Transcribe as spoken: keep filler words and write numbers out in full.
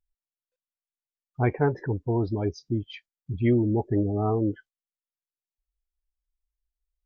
I can't compose my speech with you mucking around.